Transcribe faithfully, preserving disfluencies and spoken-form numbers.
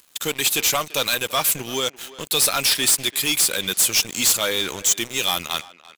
kündigte Trump dann eine Waffenruhe und das anschließende Kriegsende zwischen Israel und dem Iran an.